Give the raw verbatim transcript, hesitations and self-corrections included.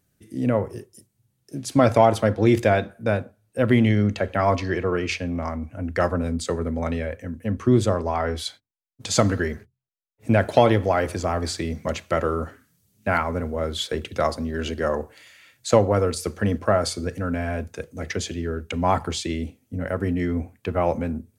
You know, it, it's my thought, it's my belief that that every new technology or iteration on, on governance over the millennia im- improves our lives to some degree. And that quality of life is obviously much better now than it was, say, two thousand years ago. So whether it's the printing press or the internet, the electricity or democracy, you know, every new development